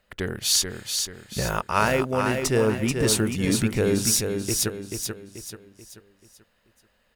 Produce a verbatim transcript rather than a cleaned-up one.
Now, I wanted to read this review because it's a it's a it's a it's a